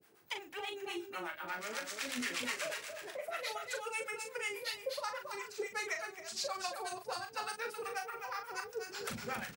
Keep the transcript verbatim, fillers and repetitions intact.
and blame me. All right, all right, all right. If anyone knew what they've been doing, then you find a point to me, baby, and show them all the time. Right.